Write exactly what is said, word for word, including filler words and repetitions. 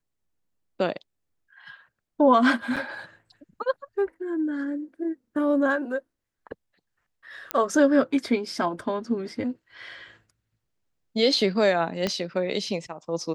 对，哇，这个难，这超难的。哦，所以会有一群小偷出现。也许会啊，也许会有一群小偷出